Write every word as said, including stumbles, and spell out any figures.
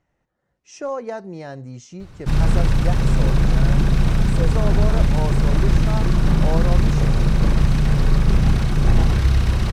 شاید میاندیشید که پس از ده سال جنگ سزاوار آسایش و آرامش